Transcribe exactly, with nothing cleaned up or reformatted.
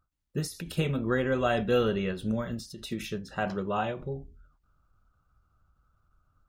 This became a greater liability as more institutions had reliable